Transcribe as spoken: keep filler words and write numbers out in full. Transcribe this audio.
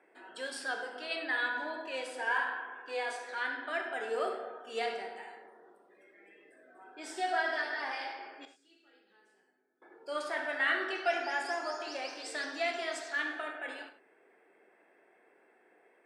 जो सबके नामों के साथ के स्थान पर प्रयोग किया जाता है। इसके बाद आता है इसकी परिभाषा। तो सर्वनाम की परिभाषा होती है कि संज्ञा के स्थान पर प्रयुक्त